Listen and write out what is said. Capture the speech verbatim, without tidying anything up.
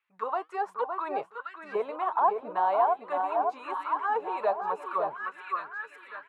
بہٕ ؤژھِس نہٕ کُنہِ ییٚلہِ مےٚ اکھ نایاب قدیٖم چیٖز کٲفی رقمس کُن